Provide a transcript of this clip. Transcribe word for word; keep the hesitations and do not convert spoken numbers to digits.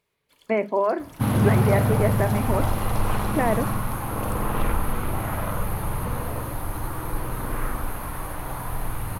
Mejor, la idea tuya está mejor. Claro.